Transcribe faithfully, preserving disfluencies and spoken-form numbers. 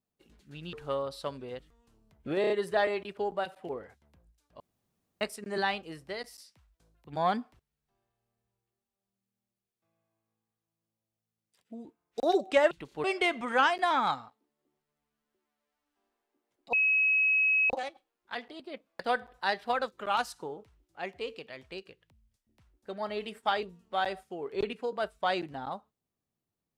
we need her somewhere. Where is that eighty-four by four? Oh. Next in the line is this. Come on. Who? Oh, Kevin to put De Bruyne. Oh, okay, I'll take it. I thought I thought of Carrasco. I'll take it. I'll take it. Come on, eighty-five by four. eighty-four by five now.